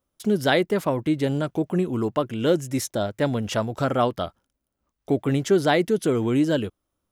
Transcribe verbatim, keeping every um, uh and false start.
जायते फावटीं जेन्ना कोंकणी उलोवपाक लज दिसता त्या मनशामुखार रावता. कोंकणीच्यो जायत्यो चळवळी जाल्यो.